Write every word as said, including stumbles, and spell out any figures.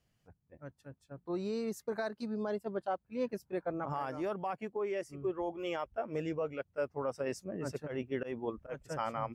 सकते हैं। अच्छा अच्छा, तो ये इस प्रकार की बीमारी से बचाव के लिए स्प्रे करना पड़ेगा? हाँ जी, और बाकी कोई ऐसी कोई रोग नहीं आता, मिलीबग लगता है थोड़ा सा इसमें, जैसे अच्छा। खड़ी कीड़ा ही बोलता है अच्छा, किसान आम